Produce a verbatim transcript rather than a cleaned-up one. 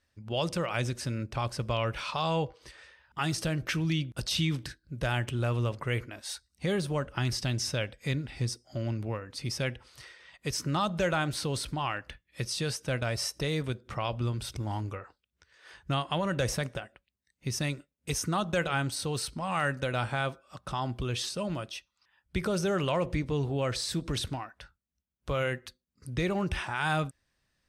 Walter Isaacson talks about how Einstein truly achieved that level of greatness. Here's what Einstein said in his own words. He said, "It's not that I'm so smart, it's just that I stay with problems longer." Now, I want to dissect that. He's saying, it's not that I'm so smart that I have accomplished so much, because there are a lot of people who are super smart, but they don't have